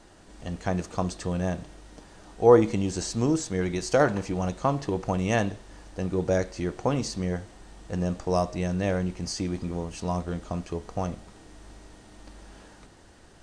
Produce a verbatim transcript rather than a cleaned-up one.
and kind of comes to an end. Or you can use a smooth smear to get started, and if you want to come to a pointy end, then go back to your pointy smear and then pull out the end there, and you can see we can go much longer and come to a point.